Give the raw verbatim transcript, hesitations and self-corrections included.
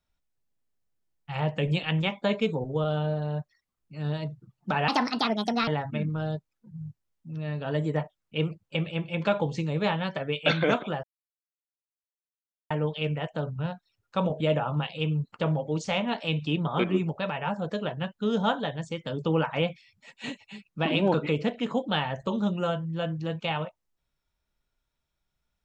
À, tự nhiên anh nhắc tới cái vụ ờ, ờ, bà đã Ở trong anh trai vượt ngàn chông gai. làm Ừ. em ờ, ờ, gọi là gì ta, em em em em có cùng suy nghĩ với anh á, tại vì em rất là luôn. Em đã từng á, có một giai đoạn mà em trong một buổi sáng á, em chỉ mở riêng một cái bài đó thôi, tức là nó cứ hết là nó sẽ tự tua lại ấy. Và Đúng em cực rồi. kỳ thích cái khúc mà Tuấn Hưng lên lên lên cao ấy.